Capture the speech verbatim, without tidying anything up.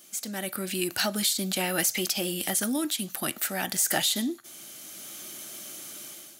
Systematic review published in J O S P T as a launching point for our discussion.